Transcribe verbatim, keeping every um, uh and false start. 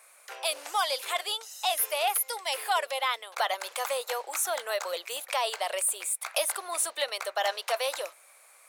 En Mole El Jardín, este es tu mejor verano. Para mi cabello, uso el nuevo Elvive Caída Resist. Es como un suplemento para mi cabello.